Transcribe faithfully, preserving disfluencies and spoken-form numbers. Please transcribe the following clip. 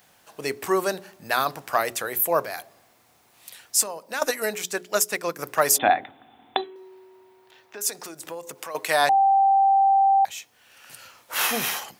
with a proven non-proprietary format. So now that you're interested, let's take a look at the price tag. This includes both the ProCash. Whew.